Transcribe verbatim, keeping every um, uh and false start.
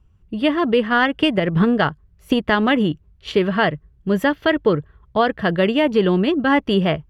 यह बिहार के दरभंगा, सीतामढ़ी, शिवहर, मुज़फ़्फ़रपुर और खगड़िया जिलों में बहती है।